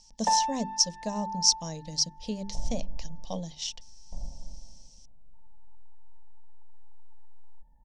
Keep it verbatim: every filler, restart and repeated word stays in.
The threads of garden spiders appeared thick and polished.